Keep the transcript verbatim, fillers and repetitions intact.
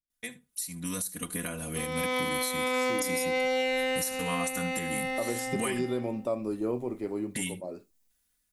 Eh, sin dudas creo que era la B, Mercurio, sí. Sí, Sí, sí. Eso va bastante A ver si te bien. puedo ir Bueno, remontando yo porque voy un poco sí. mal.